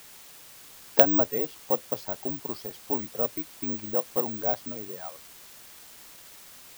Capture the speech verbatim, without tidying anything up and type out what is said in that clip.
Tanmateix, pot passar que un procés politròpic tingui lloc per un gas no ideal.